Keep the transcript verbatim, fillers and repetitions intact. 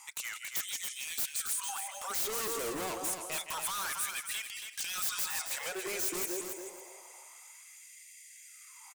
Preserve their wealth and provide for the people, businesses, and communities.